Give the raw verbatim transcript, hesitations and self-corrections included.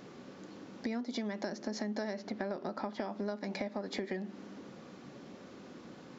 Beyond teaching methods, the centre has developed a culture of love and care for the children.